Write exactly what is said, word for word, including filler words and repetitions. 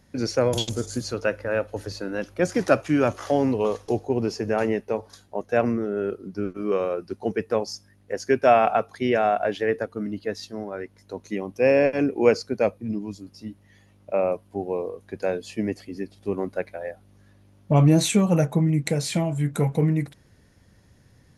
de savoir un peu plus sur ta carrière professionnelle. Qu'est-ce que tu as pu apprendre au cours de ces derniers temps en termes de, euh, de compétences? Est-ce que tu as appris à, à gérer ta communication avec ton clientèle ou est-ce que tu as appris de nouveaux outils euh, pour, euh, que tu as su maîtriser tout au long de ta carrière? Bon, bien sûr, la communication, vu qu'on communique